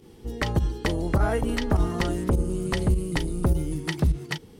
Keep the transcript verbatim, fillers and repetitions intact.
providing money.